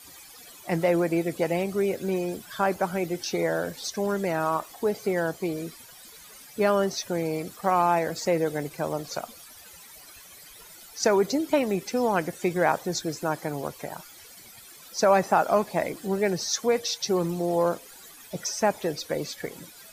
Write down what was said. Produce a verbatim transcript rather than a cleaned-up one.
And they would either get angry at me, hide behind a chair, storm out, quit therapy, yell and scream, cry, or say they're going to kill themselves. So it didn't take me too long to figure out this was not going to work out. So I thought, okay, we're going to switch to a more acceptance-based treatment.